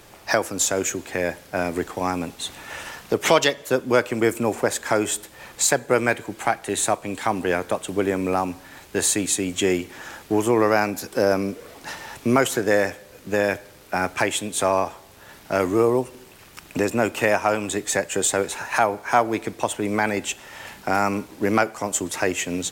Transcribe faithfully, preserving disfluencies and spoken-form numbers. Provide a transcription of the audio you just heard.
health and social care uh, requirements. The project that working with North West Coast Sedbergh Medical Practice up in Cumbria, Doctor William Lum, the C C G, was all around. Um, most of their, their uh, patients are uh, rural. There's no care homes, et cetera, so it's how, how we could possibly manage um, remote consultations